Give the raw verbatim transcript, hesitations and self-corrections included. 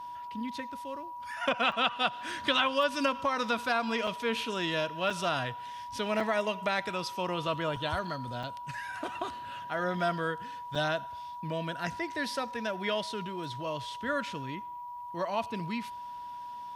Can you take the photo? Because I wasn't a part of the family officially yet, was I? So whenever I look back at those photos, I'll be like, yeah, I remember that. I remember that moment. I think there's something that we also do as well spiritually, where often we